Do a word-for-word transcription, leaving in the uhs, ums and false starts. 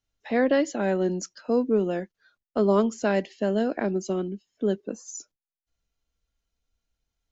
Paradise Island's co-ruler alongside fellow Amazon Philippus.